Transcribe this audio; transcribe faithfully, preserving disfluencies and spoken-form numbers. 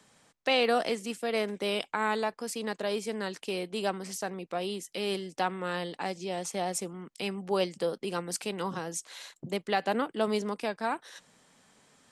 pero es diferente a la cocina tradicional que, digamos, está en mi país. El tamal allá se hace en- envuelto, digamos que en hojas de plátano, lo mismo que acá,